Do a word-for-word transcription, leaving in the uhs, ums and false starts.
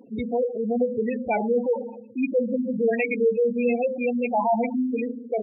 उन्होंने पुलिस कर्मियों को ई पेंशन से जोड़ने के लिए दिए हैं। सीएम ने कहा है कि पुलिस